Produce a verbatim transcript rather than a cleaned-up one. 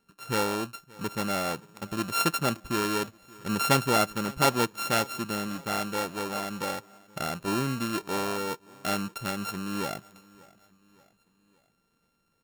killed within a, I believe, a six-month period in the Central African Republic, South Sudan, Uganda, Rwanda, uh, Burundi, or and Tanzania.